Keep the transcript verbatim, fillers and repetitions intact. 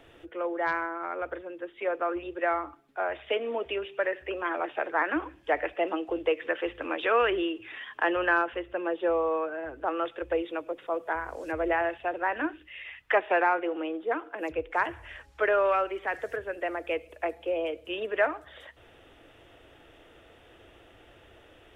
Inclourà la presentació del llibre eh, cent motius per estimar la sardana, ja que estem en context de festa major i en una festa major eh, del nostre país no pot faltar una ballada de sardanes, que serà el diumenge, en aquest cas, però el dissabte presentem aquest, aquest llibre